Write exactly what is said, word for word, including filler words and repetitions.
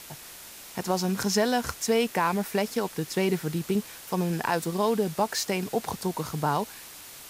Het was een gezellig twee-kamerflatje op de tweede verdieping van een uit rode baksteen opgetrokken gebouw